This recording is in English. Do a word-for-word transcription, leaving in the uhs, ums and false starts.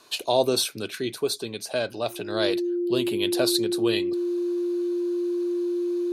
All this from the tree twisting its head left and right, blinking and testing its wings.